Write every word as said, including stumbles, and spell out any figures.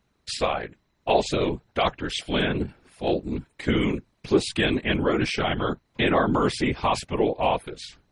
side. Also, Doctors Flynn, Fulton, Kuhn, Pliskin, and Rodesheimer in our Mercy Hospital office.